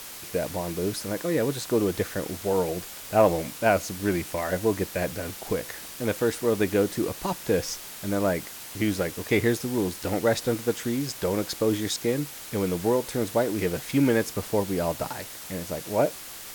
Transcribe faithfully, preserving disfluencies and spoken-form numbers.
that bond boost. I'm like, oh yeah, we'll just go to a different world. That won't, that's really far. We'll get that done quick. In the first world, they go to Apoptis, and they're like, he was like, okay, here's the rules. Don't rest under the trees. Don't expose your skin. And when the world turns white, we have a few minutes before we all die. And it's like, what?